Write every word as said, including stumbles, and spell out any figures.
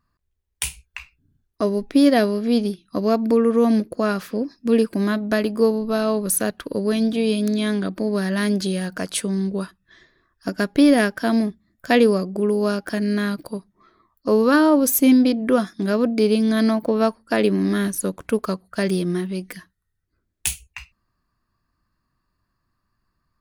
Obupiira bubiri obwa bbululu omukwafu buli ku mabbali g'obubaawo busatu obw'enjuuyi ennya nga bwo bwa langi ya kacungwa. Akapiira akamu kali waggulu waakannaako. Obubaawo busimbiddwa nga buddiringana okuva ku kali mu maaso okutuuka ku kali emabega.